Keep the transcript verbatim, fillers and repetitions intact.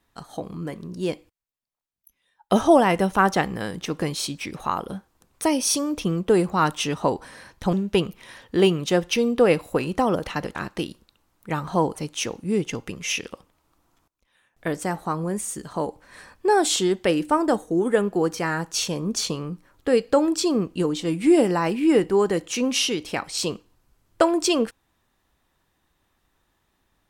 鸿门宴。而后来的发展呢，就更戏剧化了。在兴亭对话之后，童病领着军队回到了他的家地，然后在九月就病逝了。而在桓温死后，那时北方的胡人国家前秦对东晋有着越来越多的军事挑衅，东晋